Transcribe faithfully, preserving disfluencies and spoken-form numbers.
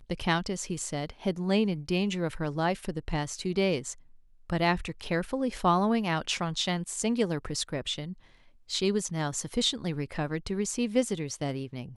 The Countess, he said, had lain in danger of her life for the past two days, but after carefully following out Tronchin's singular prescription, she was now sufficiently recovered to receive visitors that evening.